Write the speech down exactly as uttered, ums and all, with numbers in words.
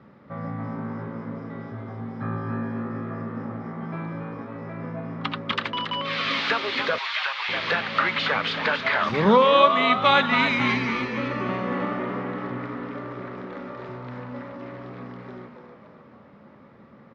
w w w dot greek shops dot com Romy Bali.